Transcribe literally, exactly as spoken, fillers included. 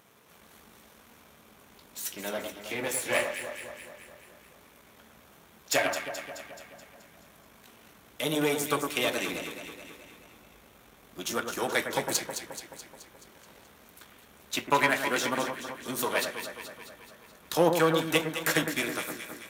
好きなだけ軽蔑すれ。じゃがエニウェイズと契約できない。うちは業界トップじゃ。ちっぽけな広島の運送会社、東京にでっかいビル建て